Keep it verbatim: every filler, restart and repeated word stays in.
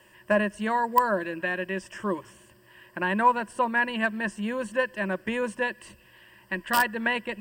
that it's your word and that it is truth. And I know that so many have misused it and abused it and tried to make it